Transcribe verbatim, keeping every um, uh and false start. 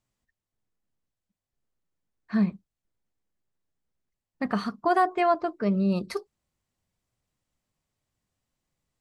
はい。なんか函館は特に、ちょっ